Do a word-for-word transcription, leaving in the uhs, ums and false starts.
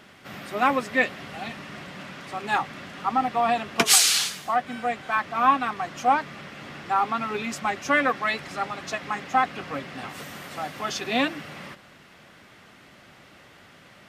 So that was good, right? So now, I'm gonna go ahead and put my parking brake back on on my truck. Now I'm gonna release my trailer brake because I'm gonna check my tractor brake now. So I push it in.